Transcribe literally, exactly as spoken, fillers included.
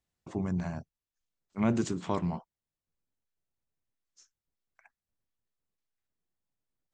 منها يعني. مادة الفارما.